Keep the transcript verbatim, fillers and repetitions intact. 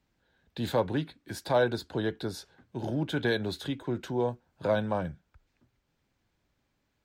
Die Fabrik ist Teil des Projektes Route der Industriekultur Rhein-Main.